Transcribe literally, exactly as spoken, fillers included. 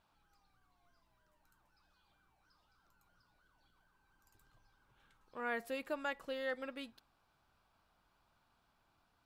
Alright, so you come back clear. I'm gonna be...